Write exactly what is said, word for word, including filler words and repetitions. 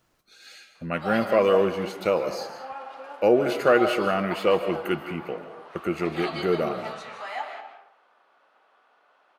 And my grandfather always used to tell us, always try to surround yourself with good people, because you'll get good on you.